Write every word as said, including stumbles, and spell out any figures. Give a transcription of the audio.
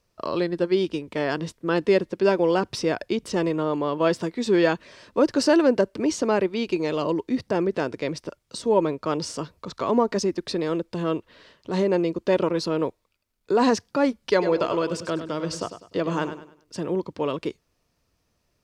oli niitä viikinkejä, niin sit mä en tiedä, että pitää kun läpsiä itseäni naamaan vai sitä kysyä. Voitko selventää, että missä määrin viikingeillä on ollut yhtään mitään tekemistä Suomen kanssa? Koska oma käsitykseni on, että he on lähinnä niin kuin terrorisoinut lähes kaikkia ja muita alueita Skandinaaviassa ja vähän sen ulkopuolellakin.